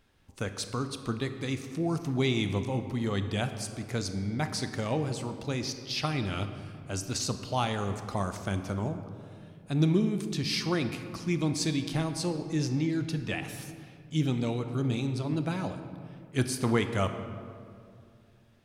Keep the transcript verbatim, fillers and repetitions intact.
Health experts predict a fourth wave of opioid deaths because Mexico has replaced China as the supplier of carfentanil, and the move to shrink Cleveland City Council is near to death, even though it remains on the ballot. It's the Wake Up